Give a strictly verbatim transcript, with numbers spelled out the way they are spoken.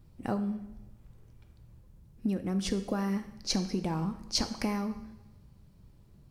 Ông... Nhiều năm trôi qua, trong khi đó Trọng Cao